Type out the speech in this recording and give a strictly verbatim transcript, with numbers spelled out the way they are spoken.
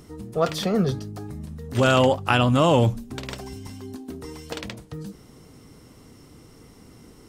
What changed? Well, I don't know.